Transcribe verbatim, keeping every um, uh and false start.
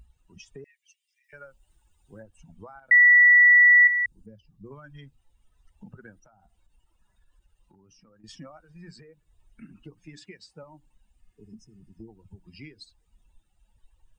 o Esteves, o Edson Duarte, o Décio Doni, cumprimentar os senhores e senhoras e dizer que eu fiz questão, ele me pediu há poucos dias,